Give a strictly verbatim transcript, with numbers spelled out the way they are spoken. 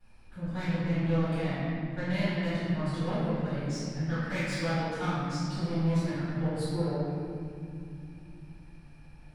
complained Van Gogh again. Fernand invented the most delightful plays, and her pranks riled tongues, to the amusement of the whole school.